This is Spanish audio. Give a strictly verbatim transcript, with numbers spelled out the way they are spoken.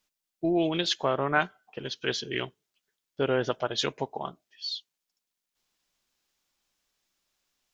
Hubo un Escuadrón A que les precedió, pero desapareció poco antes.